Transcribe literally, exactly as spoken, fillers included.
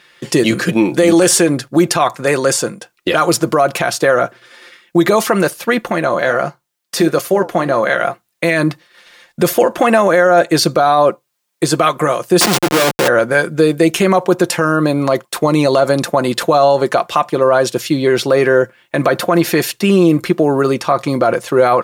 It didn't. You couldn't. They you, listened. We talked. They listened. Yeah. That was the broadcast era. We go from the three point oh era to the four point oh era. And the four point oh era is about is about growth. This is the growth era. The, the, they came up with the term in like twenty eleven, twenty twelve. It got popularized a few years later. And by twenty fifteen, people were really talking about it throughout